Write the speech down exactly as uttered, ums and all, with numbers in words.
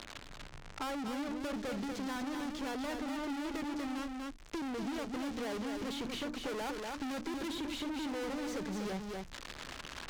Highway उपर गड्डी चलाने का ख्याला करो नहीं डरी जाना कि नहीं अपने ड्राइविंग प्रशिक्षक कोला मती प्रशिक्षण की लोड़ हो सकती है।